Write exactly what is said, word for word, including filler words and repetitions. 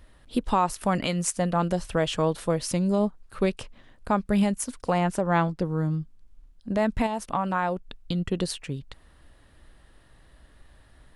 He paused for an instant on the threshold for a single, quick, comprehensive glance around the room, then passed on out into the street.